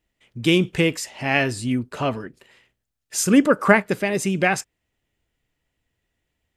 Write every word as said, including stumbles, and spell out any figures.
Game Picks has you covered. Sleeper cracked the fantasy basketball